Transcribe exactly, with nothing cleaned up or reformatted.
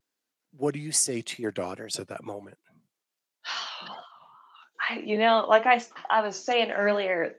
What do you say to your daughters at that moment? I, you know, like I, s- I was saying earlier,